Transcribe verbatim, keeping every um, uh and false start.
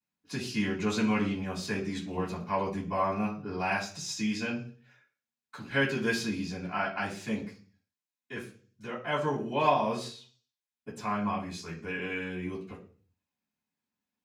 To hear Jose Mourinho say these words on Paulo Dybala last season compared to this season, I, I think if there ever was a time, obviously, the youth